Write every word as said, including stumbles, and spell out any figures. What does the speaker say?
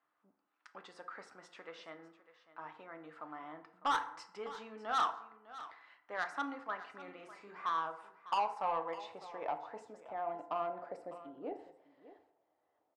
which is a Christmas tradition uh, here in Newfoundland. But did you know there are some Newfoundland communities who have also a rich history of Christmas caroling on Christmas Eve?